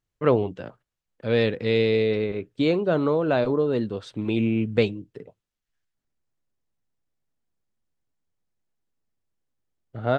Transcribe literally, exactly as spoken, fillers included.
Pregunta. A ver, eh, ¿quién ganó la Euro del dos mil veinte?